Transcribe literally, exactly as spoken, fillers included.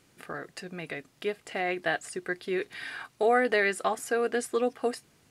for to make a gift tag. That's super cute. Or there is also this little post